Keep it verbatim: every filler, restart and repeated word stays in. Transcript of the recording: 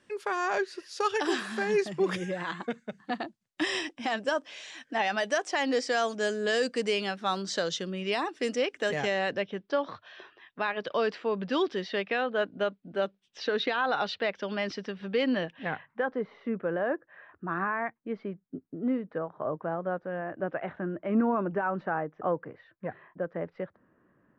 verhuisd, dat zag ik op Facebook. Ja. Ja, dat, nou ja, maar dat zijn dus wel de leuke dingen van social media, vind ik. Dat, ja. je, dat je toch, waar het ooit voor bedoeld is, weet je wel, dat, dat, dat sociale aspect om mensen te verbinden, ja. dat is superleuk. Maar je ziet nu toch ook wel dat er, dat er echt een enorme downside ook is. Ja. Dat heeft zich